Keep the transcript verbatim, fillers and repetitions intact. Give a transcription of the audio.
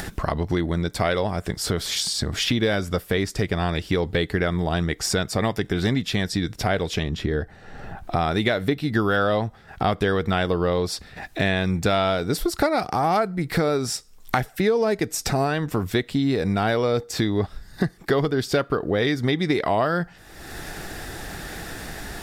probably win the title. I think so. So Shida as the face taking on a heel Baker down the line makes sense. So I don't think there's any chance you do the title change here. Uh, you got Vicky Guerrero out there with Nyla Rose. And uh, this was kind of odd because I feel like it's time for Vicky and Nyla to go their separate ways. Maybe they are.